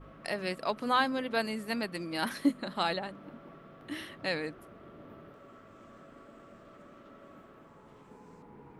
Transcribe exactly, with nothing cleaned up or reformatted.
Evet, Oppenheimer'ı ben izlemedim ya halen. Evet.